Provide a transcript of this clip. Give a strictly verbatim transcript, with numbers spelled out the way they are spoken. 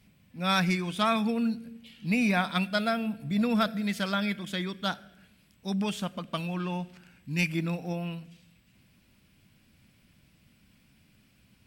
nga hiusahon niya ang tanang binuhat dinhi sa langit ug sa yuta ubos sa pagpangulo ni Ginoong